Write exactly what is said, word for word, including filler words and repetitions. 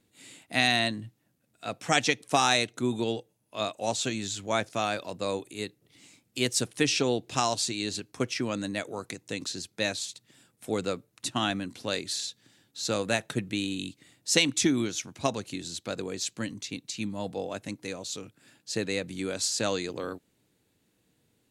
And uh, Project Fi at Google uh, also uses Wi-Fi, although it its official policy is it puts you on the network it thinks is best for the time and place. So that could be same too as Republic uses, by the way, Sprint and T- T-Mobile. I think they also say they have U S Cellular.